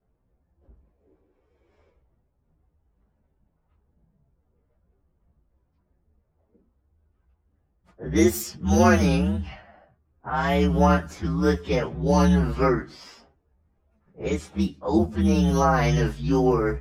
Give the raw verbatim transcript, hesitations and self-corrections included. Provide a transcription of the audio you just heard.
This morning, I want to look at one verse. It's the opening line of your